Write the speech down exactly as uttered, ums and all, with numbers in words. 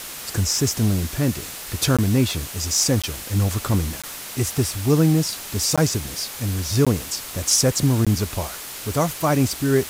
is consistently impending, determination is essential in overcoming them. It's this willingness, decisiveness, and resilience that sets Marines apart. With our fighting spirit